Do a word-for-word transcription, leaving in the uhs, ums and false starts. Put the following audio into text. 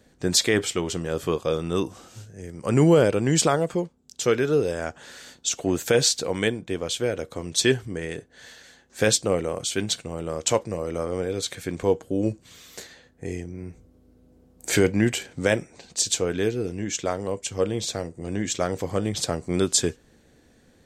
den skabslåge, som jeg havde fået revet ned. Øhm, og nu er der nye slanger på. Toilettet er skruet fast, og men det var svært at komme til med fastnøgler og svensknøgler og topnøgler, og hvad man ellers kan finde på at bruge. Øhm, ført nyt vand til toilettet, og ny slange op til holdningstanken, og ny slange fra holdningstanken ned til